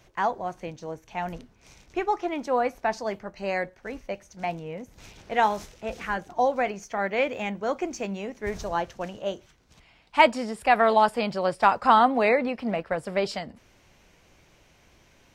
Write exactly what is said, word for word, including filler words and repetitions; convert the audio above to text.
out Los Angeles County. People can enjoy specially prepared prefixed menus. It, all, it has already started and will continue through July twenty-eighth. Head to discover los angeles dot com where you can make reservations.